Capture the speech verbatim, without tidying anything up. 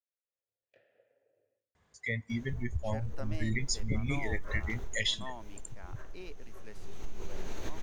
Can even be found on buildings Certamente la mainly erected in logica ashley. economica e riflessi sul governo